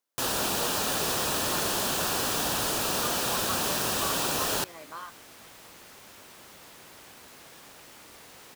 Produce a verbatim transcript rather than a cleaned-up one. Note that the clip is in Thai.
ยังไงบ้าง